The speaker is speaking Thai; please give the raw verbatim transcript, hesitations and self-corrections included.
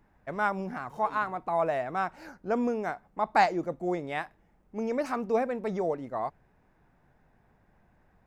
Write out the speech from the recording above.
แอบมากมึงหาข้ออ้างมาตอแหลมากแล้วมึงอ่ะมาแปะอยู่กับกูอย่างเงี้ยมึงยังไม่ทำตัวให้เป็นประโยชน์อีกเหรอ